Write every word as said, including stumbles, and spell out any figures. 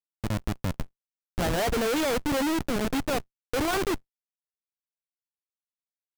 La verdad te lo voy a decir en este momento, pero antes